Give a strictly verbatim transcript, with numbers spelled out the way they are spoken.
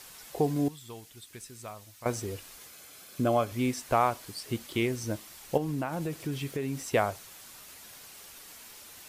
como os outros precisavam fazer. Não havia status, riqueza ou nada que os diferenciasse.